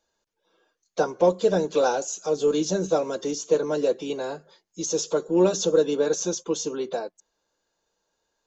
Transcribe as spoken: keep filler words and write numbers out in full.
Tampoc queden clars els orígens del mateix terme llatina i s'especula sobre diverses possibilitats.